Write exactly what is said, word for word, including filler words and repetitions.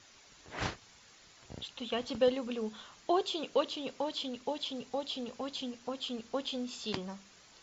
что я тебя люблю очень очень очень очень очень очень очень очень сильно